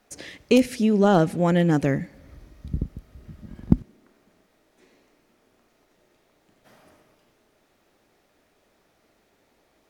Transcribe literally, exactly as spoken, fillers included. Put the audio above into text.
if you love one another.